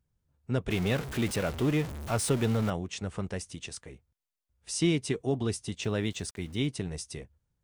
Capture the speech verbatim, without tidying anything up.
Например, к литературе, особенно научно-фантастической. Все эти области человеческой деятельности